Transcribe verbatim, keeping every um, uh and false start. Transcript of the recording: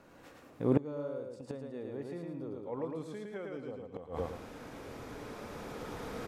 우리가 진짜 이제 외신도 언론도 수입해야 되지 않을까.